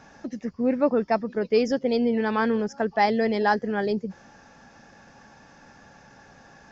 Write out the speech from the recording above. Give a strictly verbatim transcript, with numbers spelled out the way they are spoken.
tutto curvo, col capo proteso, tenendo in una mano uno scalpello e nell'altra una lente di